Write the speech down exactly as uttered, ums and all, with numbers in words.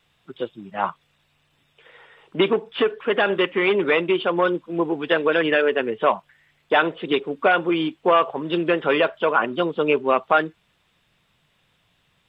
붙였습니다. 미국 측 회담 대표인 웬디 셔먼 국무부 부장관은 이날 회담에서 양측의 국가안보 이익과 검증된 전략적 안정성에 부합한